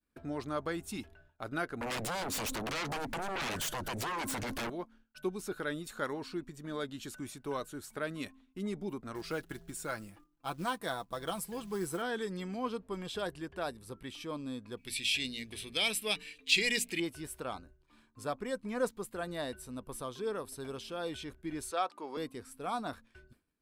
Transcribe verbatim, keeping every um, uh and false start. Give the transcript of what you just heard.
можно обойти. Однако мы надеемся, что граждане понимают, что это делается для того, чтобы сохранить хорошую эпидемиологическую ситуацию в стране и не будут нарушать предписания. Однако погранслужба Израиля не может помешать летать в запрещенные для посещения государства через третьи страны. Запрет не распространяется на пассажиров, совершающих пересадку в этих странах,